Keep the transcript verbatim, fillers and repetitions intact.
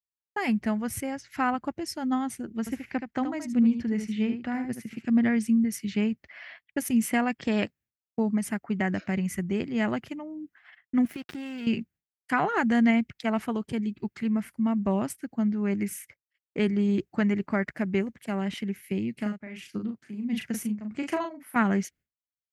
Tá, então você as fala com a pessoa: "Nossa, você fica tão mais bonito desse jeito. Ai, você fica melhorzinho desse jeito". Tipo assim, se ela quer começar a cuidar da aparência dele, ela que não não fique calada, né, porque ela falou que ali o clima fica uma bosta quando eles ele quando ele corta o cabelo, porque ela acha ele feio, que ela perde todo o clima, tipo assim, então por que que ela não fala isso?